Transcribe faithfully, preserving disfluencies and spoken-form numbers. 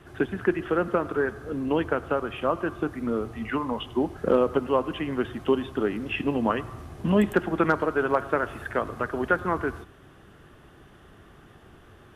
Să știți că diferența între noi ca țară și alte țări din, din jurul nostru, pentru a aduce investitorii străini și nu numai, nu este făcută neapărat de relaxarea fiscală. Dacă vă uitați în alte